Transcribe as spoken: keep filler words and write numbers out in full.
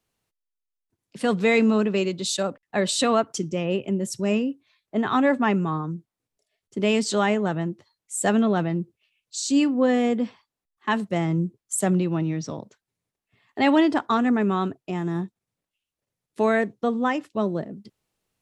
I feel very motivated to show up or show up today in this way in honor of my mom. Today is July eleventh, seven eleven. She would have been seventy-one years old. And I wanted to honor my mom, Anna, for the life well lived.